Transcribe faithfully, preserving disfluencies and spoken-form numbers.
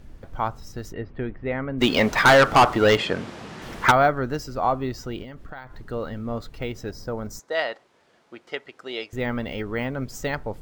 hypothesis is to examine the entire population. However, this is obviously impractical in most cases, so instead, we typically examine a random sample